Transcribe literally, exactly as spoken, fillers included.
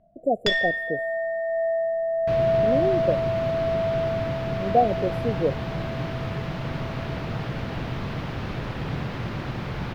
Ce-ați urcat sus? Înainte? Da, pe sigur.